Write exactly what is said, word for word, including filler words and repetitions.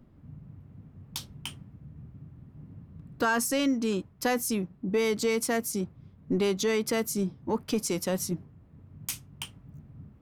To a sendi tati be je tati nde joyi tati hokkete tati.